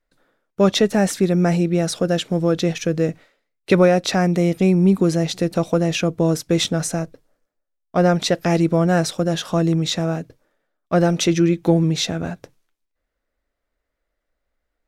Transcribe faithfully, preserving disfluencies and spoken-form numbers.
با چه تصویر مهیبی از خودش مواجه شده که باید چند دقیقه می‌گذشته تا خودش را باز بشناسد. آدم چه غریبانه از خودش خالی می شود. آدم چه جوری گم می شود.